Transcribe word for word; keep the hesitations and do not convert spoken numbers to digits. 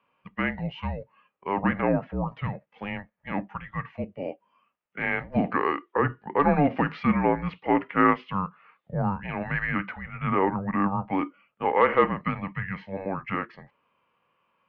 the Bengals, who uh, right now are four and two, playing, you know, pretty good football. And look, I, I I don't know if I've said it on this podcast or or you know maybe I tweeted it out or whatever, but no, I haven't been the biggest Lamar Jackson